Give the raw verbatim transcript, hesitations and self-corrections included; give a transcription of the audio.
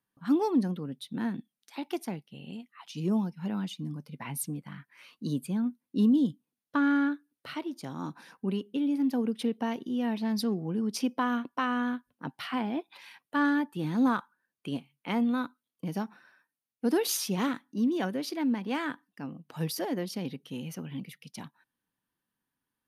한국 문장도 그렇지만 짧게 짧게 아주 유용하게 활용할 수 있는 것들이 많습니다. 이젠 이미 빠 팔이죠. 우리 일, 이, 삼, 사, 오, 육, 칠, 팔, 일, 이, 삼, 사, 오, 육, 칠, 팔, 빠, 아, 팔, 빠, 点了, 点了. 그래서 여덟 시야. 이미 여덟 시란 말이야. 그러니까 뭐 벌써 여덟 시야 이렇게 해석을 하는 게 좋겠죠.